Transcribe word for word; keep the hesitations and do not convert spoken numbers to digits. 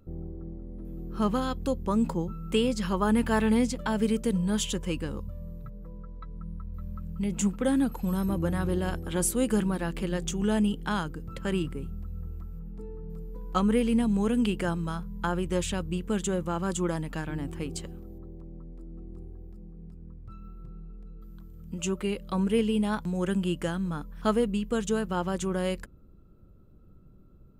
હવા આપતો પંખો તેજ હવાને કારણે જ આવી રીતે નષ્ટ થઈ ગયો ને ઝૂંપડાના ખૂણામાં બનાવેલા રસોઈ ઘરમાં રાખેલા ચૂલાની આગ ઠરી ગઈ. અમરેલીના મોરંગી ગામમાં આવી દશા બીપરજોય વાવાઝોડાને કારણે થઈ છે. જો કે અમરેલીના મોરંગી ગામમાં હવે બીપરજોય વાવાઝોડાએ